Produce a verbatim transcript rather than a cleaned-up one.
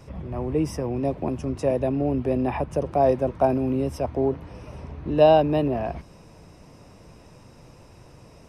أنه ليس هناك، وأنتم تعلمون بأن حتى القاعدة القانونية تقول لا منع